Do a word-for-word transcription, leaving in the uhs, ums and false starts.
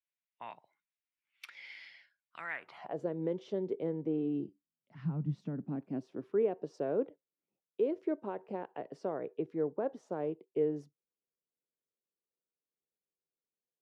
all. All right. As I mentioned in the How to Start a Podcast for Free episode, if your podcast, uh, sorry, if your website is